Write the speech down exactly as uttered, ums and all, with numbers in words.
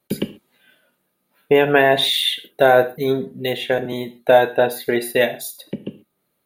فیلمش در این نشانی در دسترسی است.